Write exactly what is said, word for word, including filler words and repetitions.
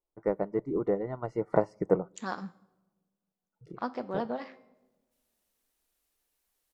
Oke kan, jadi udaranya masih fresh gitu loh. Heeh. Gitu. Oke, boleh boleh.